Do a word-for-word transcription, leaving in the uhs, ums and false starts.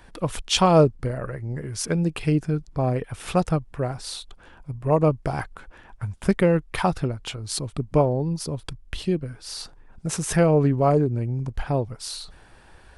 of childbearing is indicated by a flatter breast, a broader back, and thicker cartilages of the bones of the pubis, necessarily widening the pelvis.